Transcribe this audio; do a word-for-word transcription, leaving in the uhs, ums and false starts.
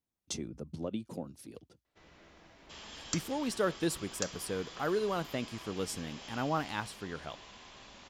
to The Bloody Cornfield. Before we start this week's episode, I really want to thank you for listening, and I want to ask for your help.